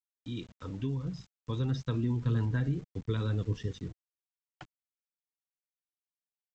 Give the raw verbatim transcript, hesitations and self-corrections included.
i ambdues poden establir un calendari o pla de negociació.